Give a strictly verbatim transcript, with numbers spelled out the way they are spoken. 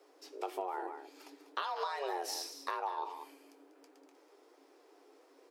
before. I don't mind this at all.